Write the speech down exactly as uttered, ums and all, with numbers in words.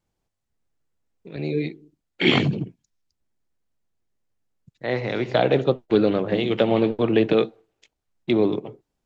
মানে ওই হ্যাঁ হ্যাঁ, ওই কার্ডের কথা বললো না ভাই, ওটা মনে পড়লেই তো কি বলবো।